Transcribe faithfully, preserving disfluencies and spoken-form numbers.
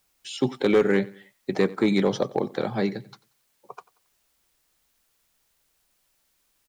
suhtelörri ja teeb kõigile osapooltele haiget.